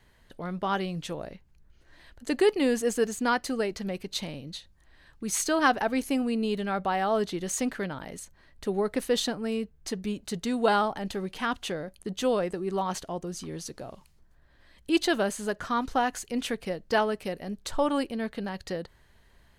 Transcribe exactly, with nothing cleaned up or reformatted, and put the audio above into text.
or embodying joy. But the good news is that it's not too late to make a change. We still have everything we need in our biology to synchronize, to work efficiently, to be, to do well, and to recapture the joy that we lost all those years ago. Each of us is a complex, intricate, delicate, and totally interconnected